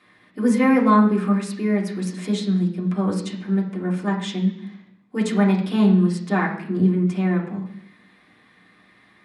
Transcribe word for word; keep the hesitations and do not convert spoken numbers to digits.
It was very long before her spirits were sufficiently composed to permit the reflection, which when it came was dark and even terrible.